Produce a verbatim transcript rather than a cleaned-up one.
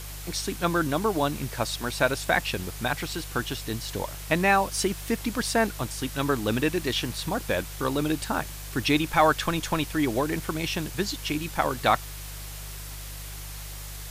Sleep Number number one in customer satisfaction with mattresses purchased in-store. And now, save fifty percent on Sleep Number limited edition smart bed for a limited time. For J D Power twenty twenty-three award information, visit j d power dot com.